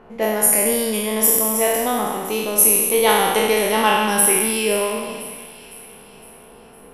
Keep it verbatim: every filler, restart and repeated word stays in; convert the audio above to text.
da más cariño. Yo no sé cómo sea tu mamá contigo, si te llama, te empieza a llamar más seguido.